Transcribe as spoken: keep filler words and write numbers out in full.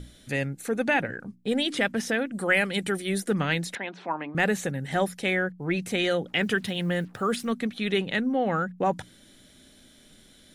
and for the better. In each episode, Graham interviews the minds transforming medicine and healthcare, retail, entertainment, personal computing, and more, while